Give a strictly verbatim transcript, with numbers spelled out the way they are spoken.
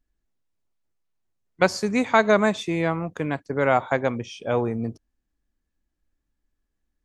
بس دي حاجة ماشي، يعني ممكن نعتبرها حاجة مش قوي ان انت